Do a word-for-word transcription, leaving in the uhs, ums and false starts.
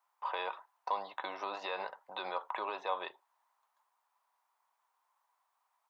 frère, tandis que Josiane demeure plus réservée.